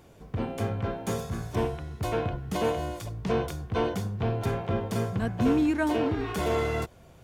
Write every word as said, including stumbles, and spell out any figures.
Над миром